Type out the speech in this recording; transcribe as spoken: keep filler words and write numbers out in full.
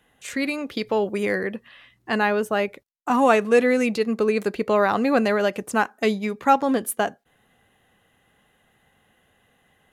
treating people weird. And I was like, oh, I literally didn't believe the people around me when they were like, it's not a you problem, it's that